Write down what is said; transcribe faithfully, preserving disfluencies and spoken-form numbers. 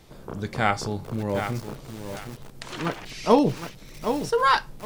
the castle more often. Right. Oh! Oh! It's a rat!